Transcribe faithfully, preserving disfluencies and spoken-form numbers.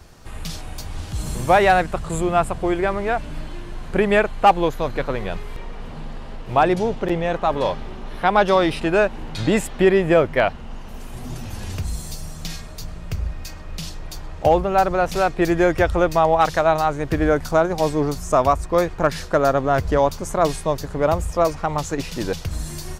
Va yana bitta qiziq narsa qo'yilgan bunga. Primer tablo uстановка qilingan. Malibu Primer tablo. Hamma joyi ishlaydi, без переделка. Oldinlari bilasizlar, переделка qilib, mana bu arkalarni ozgina переделка qilardik. Hozir уже заводской pрошивkalari bilan kelyapti. Сразу uстановка qilib beramiz, сразу hammasi ishlaydi.